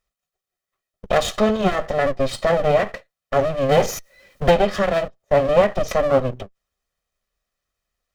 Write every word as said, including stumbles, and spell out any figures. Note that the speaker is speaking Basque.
Baskonia Atlantis taldeak, adibidez, bere jarraitzaileak izango ditu.